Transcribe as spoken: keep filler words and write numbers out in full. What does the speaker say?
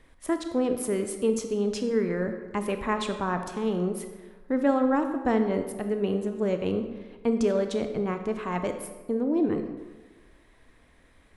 Such glimpses into the interior as a passerby obtains reveal a rough abundance of the means of living and diligent and active habits in the women.